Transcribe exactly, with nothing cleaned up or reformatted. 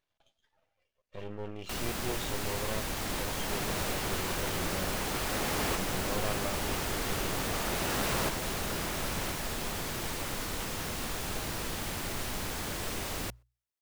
El municipio celebra dos fiestas en honor a la